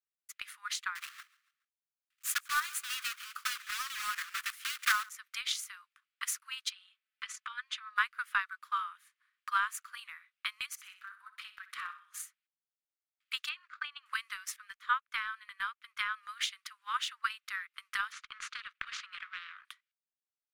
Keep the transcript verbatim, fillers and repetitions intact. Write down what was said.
before starting. Supplies needed include warm water with a few drops of dish soap, a squeegee, a sponge or microfiber cloth, glass cleaner, and newspaper or paper towels. Begin cleaning windows from the top down in an up and down motion to wash away dirt and dust instead of pushing it around.